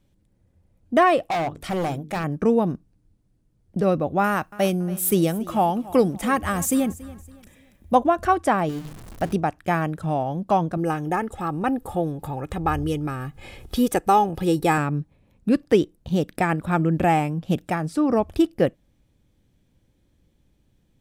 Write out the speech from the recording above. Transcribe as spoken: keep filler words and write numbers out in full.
ได้ออกแถลงการร่วมโดยบอกว่าเป็นเสียงของกลุ่มชาติอาเซียนบอกว่าเข้าใจปฏิบัติการของกองกำลังด้านความมั่นคงของรัฐบาลเมียนมาที่จะต้องพยายามยุติเหตุการณ์ความรุนแรงเหตุการณ์สู้รบที่เกิด